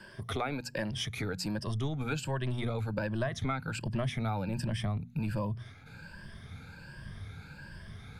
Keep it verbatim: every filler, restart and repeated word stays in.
Climate and Security. Met als doel bewustwording hierover bij beleidsmakers op nationaal en internationaal niveau.